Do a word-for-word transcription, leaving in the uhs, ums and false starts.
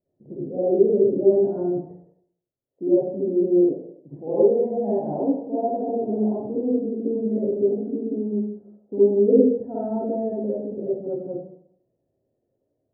Ich erlebe Ehrenamt sehr viel Freude, Herausforderungen, auch Dinge, die ich in der beruflichen so nicht habe. Das ist etwas, was